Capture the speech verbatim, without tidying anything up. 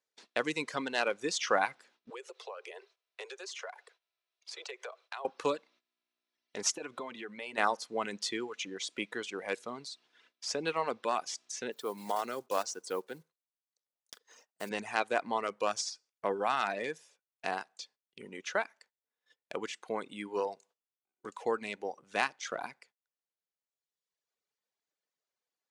everything coming out of this track with the plugin into this track. So you take the output, instead of going to your main outs one and two, which are your speakers, your headphones, send it on a bus. Send it to a mono bus that's open, and then have that mono bus arrive at your new track, at which point you will record enable that track,